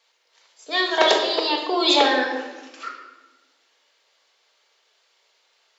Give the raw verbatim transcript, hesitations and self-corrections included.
С днем рождения, Кузя!